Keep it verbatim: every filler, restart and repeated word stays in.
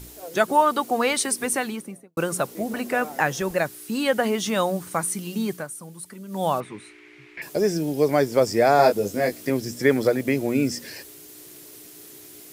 De acordo com este especialista em segurança pública, a geografia da região facilita a ação dos criminosos. Às vezes ruas mais esvaziadas, né, que tem os extremos ali bem ruins,